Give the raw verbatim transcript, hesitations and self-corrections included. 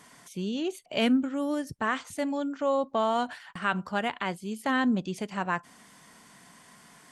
عزیز، امروز بحثمون رو با همکار عزیزم مدیس توکلی